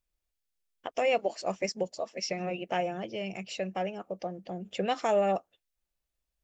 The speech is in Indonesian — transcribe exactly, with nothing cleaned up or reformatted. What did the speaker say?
Atau ya box office box office yang lagi tayang aja yang action paling aku tonton. Cuma kalau